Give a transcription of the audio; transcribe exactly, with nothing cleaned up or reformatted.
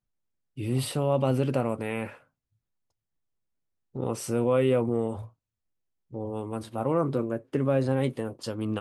優勝はバズるだろうね。もうすごいよ、もう。もう、マジバロラントがやってる場合じゃないってなっちゃう、みんな。